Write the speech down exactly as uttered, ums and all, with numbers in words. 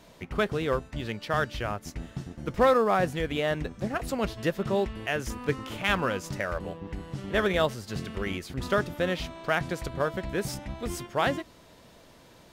quickly or using charge shots. The proto-rides near the end, they're not so much difficult as the camera is terrible. And everything else is just a breeze. From start to finish, practice to perfect, this was surprising.